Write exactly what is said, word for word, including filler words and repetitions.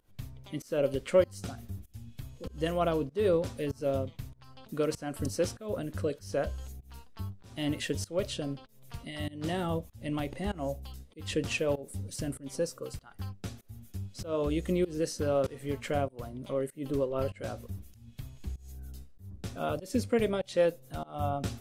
instead of Detroit's time. Then what I would do is uh, go to San Francisco and click set, and it should switch them, and now in my panel it should show San Francisco's time. So you can use this uh, if you're traveling or if you do a lot of traveling. Uh, this is pretty much it. Uh,